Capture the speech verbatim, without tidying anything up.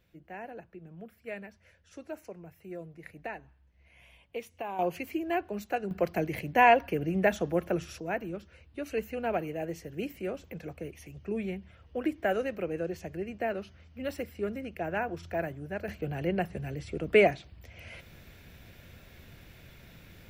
facilitar a las pymes murcianas su transformación digital. Esta oficina consta de un portal digital que brinda soporte a los usuarios y ofrece una variedad de servicios, entre los que se incluyen un listado de proveedores acreditados y una sección dedicada a buscar ayudas regionales, nacionales y europeas.